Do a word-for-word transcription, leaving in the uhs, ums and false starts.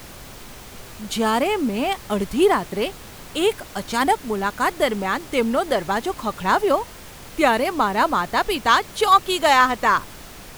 જ્યારે મેં અડધી રાત્રે એક અચાનક મુલાકાત દરમિયાન તેમનો દરવાજો ખખડાવ્યો ત્યારે મારાં માતાપિતા ચોંકી ગયાં હતાં.